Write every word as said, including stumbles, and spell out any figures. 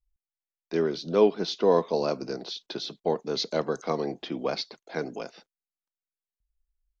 There is no historical evidence to support this ever coming to West Penwith.